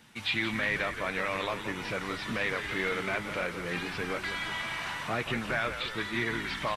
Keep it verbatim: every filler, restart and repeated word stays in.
Each you made up on your own. A lot of people said it was made up for you at an advertising agency, but I can vouch that you